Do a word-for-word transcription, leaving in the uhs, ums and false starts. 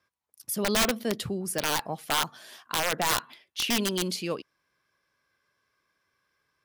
So a lot of the tools that I offer are about tuning into your